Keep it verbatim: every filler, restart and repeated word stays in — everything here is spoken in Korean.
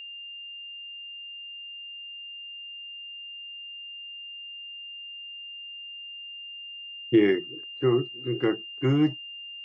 예, 저, 그러니까 그